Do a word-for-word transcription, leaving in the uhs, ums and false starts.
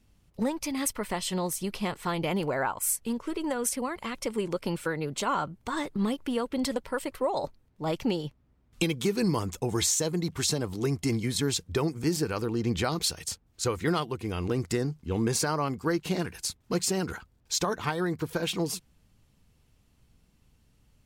LinkedIn has professionals you can't find anywhere else, including those who aren't actively looking for a new job, but might be open to the perfect role, like me. In a given month, over seventy percent of LinkedIn users don't visit other leading job sites. So if you're not looking on LinkedIn, you'll miss out on great candidates, like Sandra. Start hiring professionals.